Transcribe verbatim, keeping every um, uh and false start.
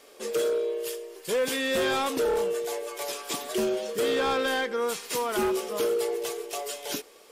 Ele é amor e alegra os corações.